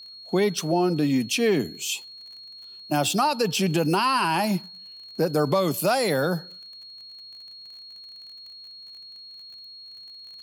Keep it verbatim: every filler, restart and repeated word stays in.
Which one do you choose? Now, it's not that you deny that they're both there.